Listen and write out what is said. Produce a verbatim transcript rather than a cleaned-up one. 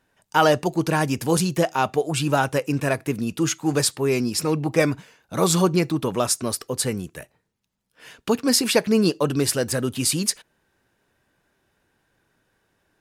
Ale pokud rádi tvoříte a používáte interaktivní tužku ve spojení s notebookem, rozhodně tuto vlastnost oceníte. Pojďme si však nyní odmyslet řadu tisíc